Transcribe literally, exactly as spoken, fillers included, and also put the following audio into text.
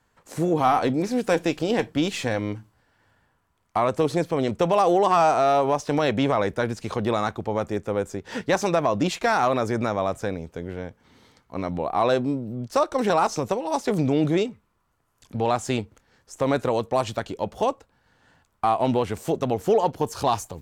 Fúha, myslím, že to aj v tej knihe píšem, ale to už si nespomeniem. To bola úloha uh, vlastne mojej bývalej, tak vždycky chodila nakupovať tieto veci. Ja som dával dyška a ona zjednávala ceny, takže ona bola. Ale celkom, že lacno. To bolo vlastne v Nungvi. Bol asi sto metrov od pláže taký obchod a on bol, že full, to bol full obchod s chlastom.